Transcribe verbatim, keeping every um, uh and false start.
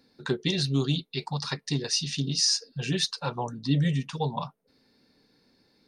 que Pillsbury ait contracté la syphilis juste avant le début du tournoi.